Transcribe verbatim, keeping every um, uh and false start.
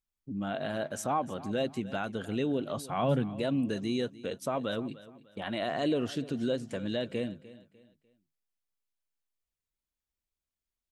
ما آه، صعبة دلوقتي بعد غلو الأسعار الجامدة ديت، بقت صعبة أوي. يعني أقل روشته دلوقتي تعمل لها كام؟